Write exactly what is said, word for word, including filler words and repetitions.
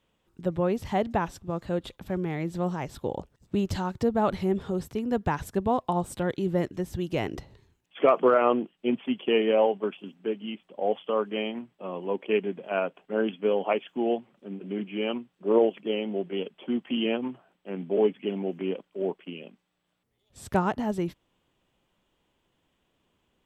the boys' head basketball coach for Marysville High School. We talked about him hosting the Basketball All-Star event this weekend. Scott Brown, N C K L versus Big East All-Star game, uh, located at Marysville High School in the new gym. Girls' game will be at two p.m. and boys' game will be at four p.m. Scott has a